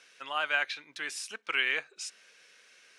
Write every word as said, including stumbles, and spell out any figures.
in live action into a slippery